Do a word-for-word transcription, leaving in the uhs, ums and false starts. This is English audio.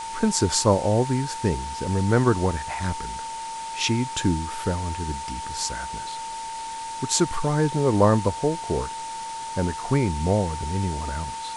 Princess saw all these things and remembered what had happened. She, too, fell into the deepest sadness, which surprised and alarmed the whole court, and the Queen more than anyone else.